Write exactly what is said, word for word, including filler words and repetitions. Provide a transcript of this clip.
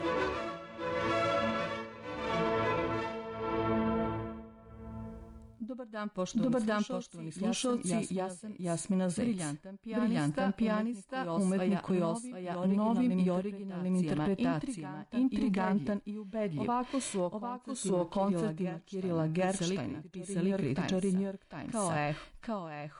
Dobar dan, poštovani, Dobar dan, poštovani slušalci, ja sam Jasmina Zec, briljantan pijanista, pijanista umetnik koji osvaja novim i originalnim interpretacijama, intrigantan i ubedljiv. Ovako su o, Ovako su o koncertima Kirila Gerštajna pisali kritičari New York Timesa, kao eho, kao eho.